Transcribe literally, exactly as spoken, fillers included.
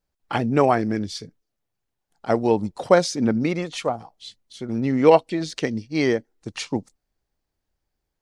I know I am innocent. I will request in immediate trials so the New Yorkers can hear the truth.